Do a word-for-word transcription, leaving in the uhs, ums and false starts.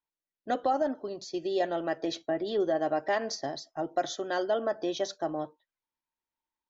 No poden coincidir en el mateix període de vacances el personal del mateix escamot.